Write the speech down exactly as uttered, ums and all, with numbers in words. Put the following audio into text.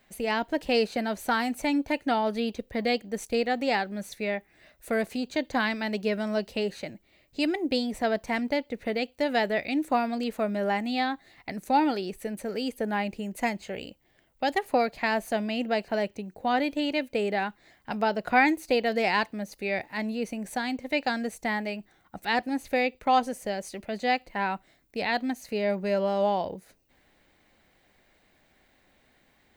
the application of science and technology to predict the state of the atmosphere for a future time and a given location. Human beings have attempted to predict the weather informally for millennia and formally since at least the nineteenth century. Weather forecasts are made by collecting quantitative data about the current state of the atmosphere and using scientific understanding of atmospheric processes to project how the atmosphere will evolve.